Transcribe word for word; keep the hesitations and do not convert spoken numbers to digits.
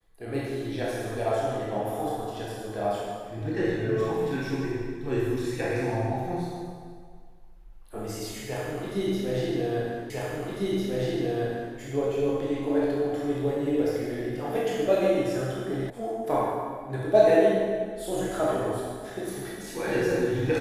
Le mec qui gère ces opérations, il est pas en France quand il gère ces opérations. Mais peut-être, mais là, je crois qu'on vient de choper. Toi, il faut juste qu'il y ait raison en, en France. Non mais c'est super compliqué, t'imagines, euh, super compliqué, t'imagines, euh, tu dois, tu dois payer correctement tous les douaniers parce que, et en fait, tu peux pas gagner, c'est un truc que les coûts, enfin, ne peut pas gagner sans ultra-violence. Ouais, ça,